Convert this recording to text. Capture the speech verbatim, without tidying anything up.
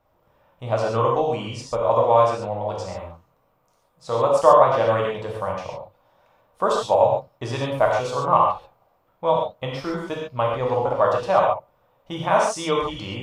He has a notable wheeze, but otherwise a normal exam. So let's start by generating a differential. First of all, is it infectious or not? Well, in truth, it might be a little bit hard to tell. He has C O P D,